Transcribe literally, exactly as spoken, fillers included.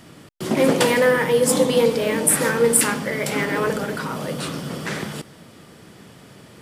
I'm Anna. I used to be in dance, now I'm in soccer, and I want to go to college.